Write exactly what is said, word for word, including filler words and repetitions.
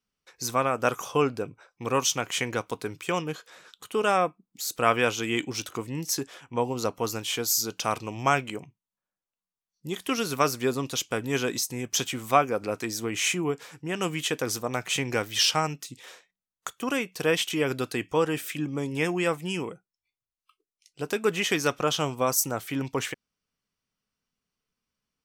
zwana Darkholdem, mroczna księga potępionych, która sprawia, że jej użytkownicy mogą zapoznać się z czarną magią. Niektórzy z was wiedzą też pewnie, że istnieje przeciwwaga dla tej złej siły, mianowicie tzw. księga Vishanti, której treści jak do tej pory filmy nie ujawniły. Dlatego dzisiaj zapraszam was na film poświęcony